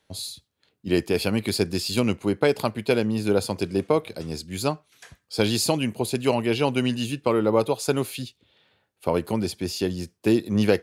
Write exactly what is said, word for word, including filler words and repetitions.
Il a été affirmé que cette décision ne pouvait pas être imputée à la ministre de la Santé de l'époque, Agnès Buzyn, s'agissant d'une procédure engagée en deux mille dix-huit par le laboratoire Sanofi, fabricant des spécialités Nivaquine.